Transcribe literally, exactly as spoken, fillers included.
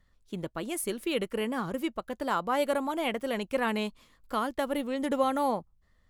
இந்த பையன் செல்ஃபி எடுக்கறேன்னு அருவி பக்கத்துல அபாயகரமான இடத்துல நிக்கறானே, கால் தவறி விழுந்துடுவானோ?